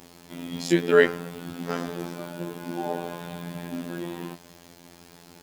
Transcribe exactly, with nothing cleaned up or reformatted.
Let's do three.